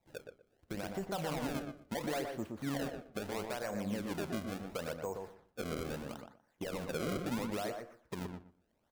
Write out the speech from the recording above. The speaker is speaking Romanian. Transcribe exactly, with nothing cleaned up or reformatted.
Prin acest abonament, Mobilize susține dezvoltarea unui mediu de business sănătos în România. Iar împreună cu Mobilize,